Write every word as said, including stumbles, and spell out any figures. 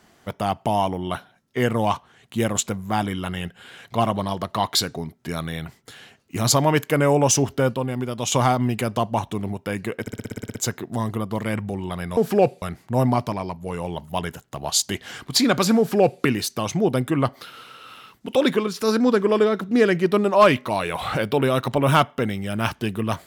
vetää paalulle eroa kierrosten välillä, niin Carbonalta kaksi sekuntia, niin ihan sama, mitkä ne olosuhteet on ja mitä tuossa on hämminkään tapahtunut, mutta eikö, et, et, et, et se vaan kyllä tuon Red Bullilla, niin no, floppoin, noin matalalla voi olla valitettavasti. Mutta siinäpä se mun floppilistaus, muuten kyllä, mutta oli kyllä, sitä muuten kyllä oli aika mielenkiintoinen aikaa jo, että oli aika paljon happeningia, nähtiin kyllä